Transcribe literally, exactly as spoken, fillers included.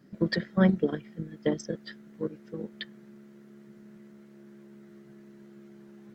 Able to find life in the desert, the boy thought.